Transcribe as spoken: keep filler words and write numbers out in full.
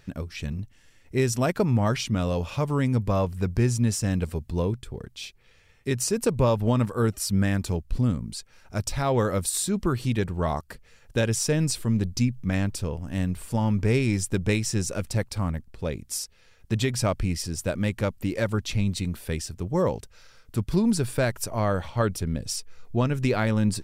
Ocean is like a marshmallow hovering above the business end of a blowtorch. It sits above one of Earth's mantle plumes, a tower of superheated rock that ascends from the deep mantle and flambés the bases of tectonic plates, the jigsaw pieces that make up the ever-changing face of the world. The plume's effects are hard to miss. One of the island's